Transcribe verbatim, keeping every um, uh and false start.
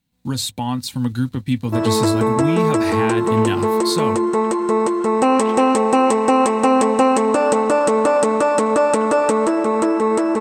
response from a group of people that just says like, we have had enough. So